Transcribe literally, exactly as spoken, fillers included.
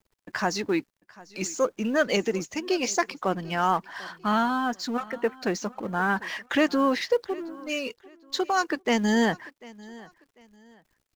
가지고 있, 있어, 있는 애들이 생기기 시작했거든요. 아, 중학교 때부터 있었구나. 그래도 휴대폰이 초등학교 때는